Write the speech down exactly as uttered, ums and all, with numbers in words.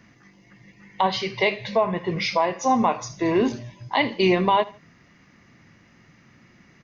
Architekt war mit dem Schweizer Max Bill ein ehemaliger